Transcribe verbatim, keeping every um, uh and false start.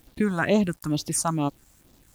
Kyllä, ehdottomasti sama.